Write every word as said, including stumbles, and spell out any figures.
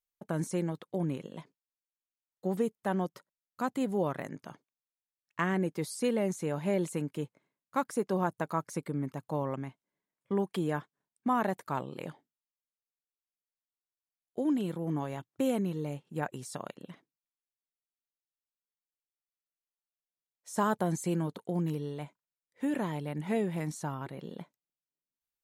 Saatan sinut unille. Kuvittanut Kati Vuorento. Äänitys Silensio Helsinki kaksituhattakaksikymmentäkolme. Lukija Maaret Kallio. Unirunoja pienille ja isoille. Saatan sinut unille, hyräilen höyhen saarille.